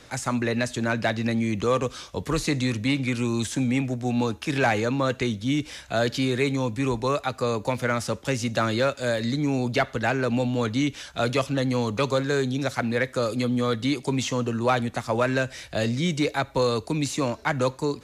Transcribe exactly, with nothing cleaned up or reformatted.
assemblée nationale daal dina ñuy door procédure bi ngir summi mbubum kirlaayam tey jii ci réunion bureau ba ak conférence président ya li ñu jàpp daal moom moo di jox nañu dogal ñi nga xam ne rek ñoom ñoo di commission de loi ñu taxawal lii di ab commission ad hoc